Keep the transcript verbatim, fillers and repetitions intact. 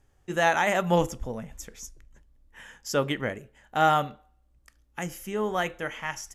that, I have multiple answers. So get ready. Um, I feel like there has